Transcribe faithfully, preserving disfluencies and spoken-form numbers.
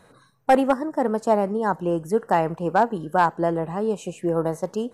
परिवहन कर्मचाऱ्यांनी आपली एकजूट कायम ठेवावी व आपला लढा यशस्वी होण्यासाठी